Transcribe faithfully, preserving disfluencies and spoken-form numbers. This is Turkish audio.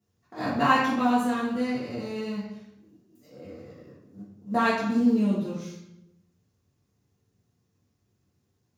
Eee, belki bazen de, eee, eee, belki bilmiyordur.